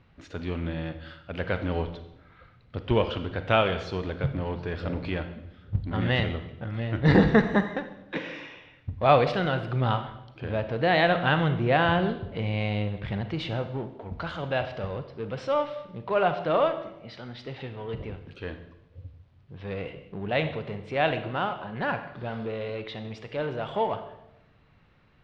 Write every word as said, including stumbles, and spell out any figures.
אצטדיון הדלקת נרות. בטוח שבקטר יעשו הדלקת נרות חנוכיה. אמן, אמן. וואו, יש לנו אז גמר. ואתה יודע, היה מונדיאל, מבחינתי שהיה בו כל כך הרבה הפתעות, ובסוף, מכל ההפתעות, יש לנו שתי פיבוריטיות. כן. ואולי עם פוטנציאל לגמר ענק, גם כשאני מסתכל על זה אחורה.